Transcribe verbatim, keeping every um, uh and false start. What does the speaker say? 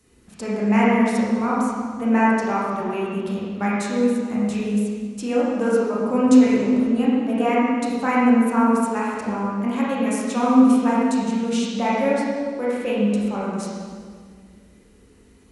After the manners of mobs, they melted off the way they came by twos and threes, till those of a contrary opinion began to find themselves left alone, and having a strong dislike to Jewish daggers, were fain to follow suit.